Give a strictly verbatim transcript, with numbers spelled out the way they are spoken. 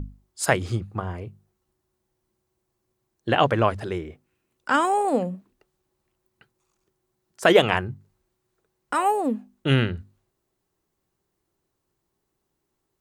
ใส่หีบไม้และเอาไปลอยทะเลเอ้าซะอย่างนั้นเอ้าอืม